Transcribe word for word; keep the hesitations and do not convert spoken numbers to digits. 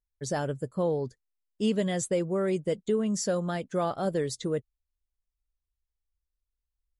out of the cold, even as they worried that doing so might draw others to a